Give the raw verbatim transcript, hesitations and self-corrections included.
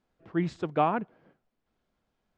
priests of God.